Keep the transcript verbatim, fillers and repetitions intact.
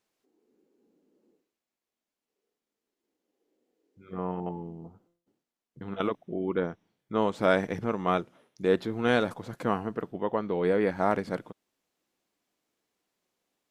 No, es una locura. No, o sea, es, es normal. De hecho, es una de las cosas que más me preocupa cuando voy a viajar, es saber